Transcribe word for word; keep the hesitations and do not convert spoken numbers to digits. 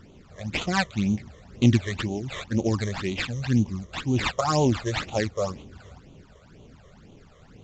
and tracking individuals and organizations and groups who espouse this type of